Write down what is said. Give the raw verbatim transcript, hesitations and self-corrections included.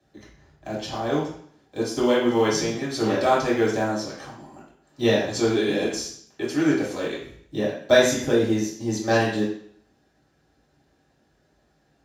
a child. It's the way we've always seen him. So yeah. when Dante goes down, it's like, come on. Yeah. And so it's it's really deflating. Yeah. Basically, his his manager